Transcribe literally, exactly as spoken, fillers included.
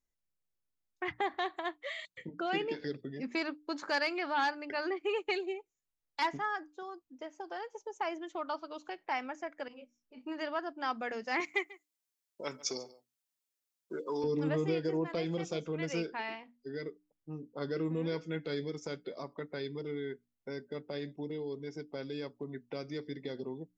कोई फिर क्या करोगे? नहीं, फिर कुछ करेंगे बाहर निकलने के लिए। ऐसा जो जैसे होता है ना जिसमें साइज में छोटा हो सके, उसका एक टाइमर सेट करेंगे, इतनी देर बाद अपने आप बड़े हो जाए। अच्छा। और वैसे उन्होंने ये अगर चीज वो मैंने टाइमर सिर्फ सेट होने इसमें से, देखा है। अगर अगर उन्होंने हम्म। अपने टाइमर सेट, आपका टाइमर का टाइम पूरे होने से पहले ही आपको निपटा दिया, फिर क्या करोगे?